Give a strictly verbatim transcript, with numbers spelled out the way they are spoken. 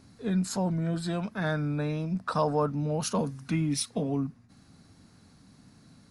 Info Museum and name covered most of these old